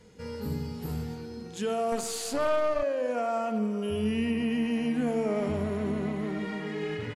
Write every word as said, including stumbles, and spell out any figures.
Just say I need her.